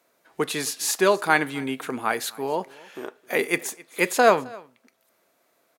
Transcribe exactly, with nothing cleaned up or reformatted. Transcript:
which is still kind of unique from high school. Yeah. It's it's a